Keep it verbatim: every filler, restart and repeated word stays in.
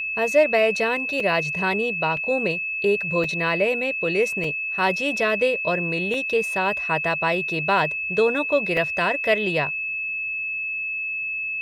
Azerbaijan की राजधानी Baku में एक भोजनालय में पुलिस ने हाजीजादे और मिल्ली के साथ हाथापाई के बाद दोनों को गिरफ्तार कर लिया।